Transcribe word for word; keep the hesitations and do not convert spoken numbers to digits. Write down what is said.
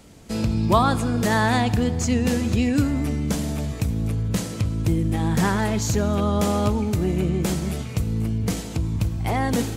Wasn't I good to you? Didn't I show it? And if